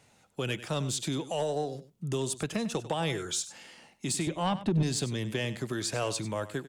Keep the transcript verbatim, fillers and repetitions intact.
when it comes to all those potential buyers. You see, optimism in Vancouver's housing market